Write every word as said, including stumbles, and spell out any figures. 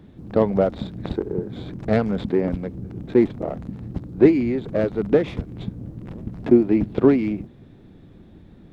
talking about s- s- amnesty and the ceasefire. These as additions to the three